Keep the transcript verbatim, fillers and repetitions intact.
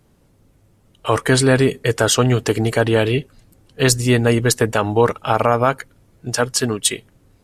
Aurkezleari eta soinu-teknikariari ez die nahi beste danbor-arradak jartzen utzi.